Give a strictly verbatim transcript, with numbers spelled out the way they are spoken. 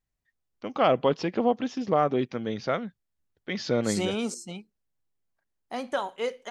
Então, cara, pode ser que eu vá pra esses lados aí também, sabe? Tô pensando ainda. Sim, sim. É, então, e-